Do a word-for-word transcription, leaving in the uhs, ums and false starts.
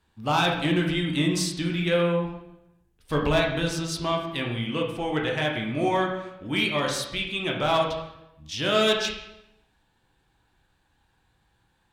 live interview in studio for Black Business Month, and we look forward to having more. We are speaking about Judge